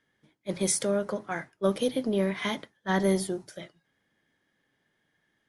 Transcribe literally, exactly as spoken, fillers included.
and Historical Art located near Het Ladeuzeplein.